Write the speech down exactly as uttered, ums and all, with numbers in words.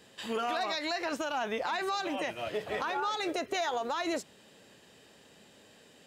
Lekker, lekker staat hij. Hij maakt het. Hij maakt het tellen.